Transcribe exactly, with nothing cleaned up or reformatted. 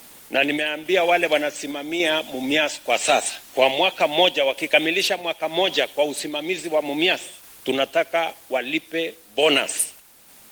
na nimeambia wale wanasimamia Mumias kwa sasa, kwa mwaka mmoja, wakikamilisha mwaka mmoja kwa usimamizi wa Mumias, tunataka walipe bonus